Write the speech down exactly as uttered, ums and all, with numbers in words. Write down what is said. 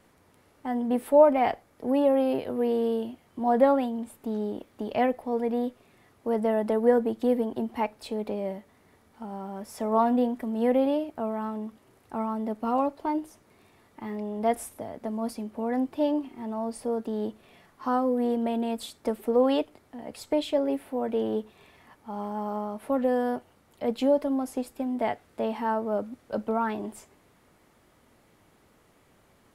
And before that, we re remodeling the the air quality, whether there will be giving impact to the uh, surrounding community around around the power plants, and that's the, the most important thing. And also the how we manage the fluid, uh, especially for the uh, for the a geothermal system that they have a, a brines.